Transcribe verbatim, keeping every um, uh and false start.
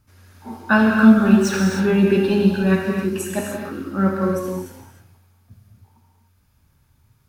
Other comrades from the very beginning reacted to it skeptically or opposed it.